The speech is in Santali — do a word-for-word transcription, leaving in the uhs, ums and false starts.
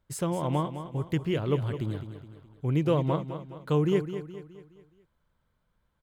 ᱥᱟᱶ ᱟᱢᱟᱜ ᱳ ᱴᱤ ᱯᱤ ᱟᱞᱚᱢ ᱦᱟᱹᱴᱤᱧᱟ ᱾ ᱩᱱᱤ ᱫᱚ ᱟᱢᱟᱜ ᱠᱟᱹᱣᱰᱤᱭ